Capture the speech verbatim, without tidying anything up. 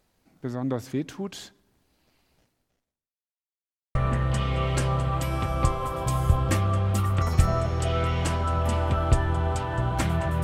besonders wehtut?